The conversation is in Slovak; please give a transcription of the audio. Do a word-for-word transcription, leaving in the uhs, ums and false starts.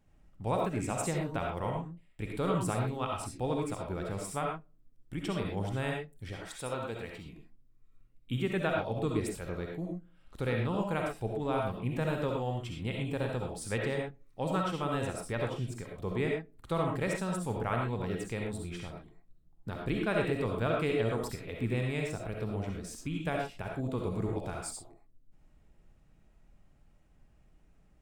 Bola vtedy zasiahnutá morom, pri ktorom zahynula asi polovica obyvateľstva, pričom je možné, že až celé dve tretiny. Ide teda o obdobie stredoveku, ktoré je mnohokrát v populárnom internetovom či neinternetovom svete označované za spiatočnícke obdobie, v ktorom kresťanstvo bránilo vedeckému zmýšľaniu. Na príklade tejto veľkej európskej epidémie sa preto môžeme spýtať takúto dobrú otázku.